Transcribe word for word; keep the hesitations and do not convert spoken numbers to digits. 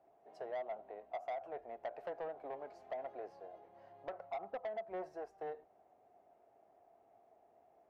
చేయాలంటే ఆ శాటిలైట్ని thirty five thousand kilometres పైన ప్లేస్ చేయాలి. బట్ అంత పైన ప్లేస్ చేస్తే